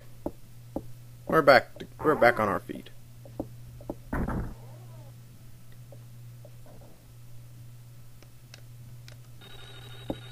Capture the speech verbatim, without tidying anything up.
We're back. To, we're back on our feet.